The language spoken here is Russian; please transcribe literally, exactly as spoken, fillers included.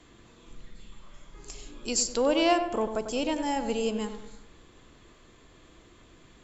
история про потерянное время